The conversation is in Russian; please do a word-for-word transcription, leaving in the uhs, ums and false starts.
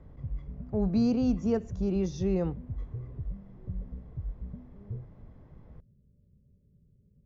Убери детский режим.